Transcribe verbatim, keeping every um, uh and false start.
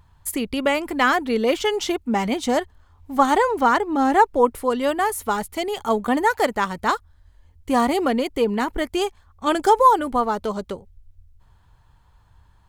સિટીબેંકના relationship manager વારંવાર મારા પોર્ટફોલિયોના સ્વાસ્થ્યની અવગણના કરતા હતા ત્યારે મને તેમના પ્રત્યે અણગમો અનુભવાતો હતો.